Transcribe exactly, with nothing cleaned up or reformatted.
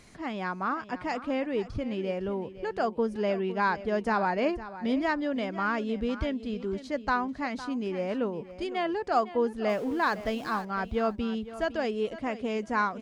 ခံရမှာအခက်အခဲတွေဖြစ်နေတယ်လို့လွှတ်တော်ကိုယ်စားလှယ်တွေကပြောကြပါတယ်မင်းပြမြို့နယ်မှာရေဘေးသင့်ပြည်သူရှစ်သောင်းခန့်ရှိနေတယ်လို့ပြည်နယ်လွှတ်တော်ကိုယ်စားလှယ်ဦးလှသိန်းအောင်ကပြောပြီးဆက်သွယ်ရေးအခက်အခဲကြောင့်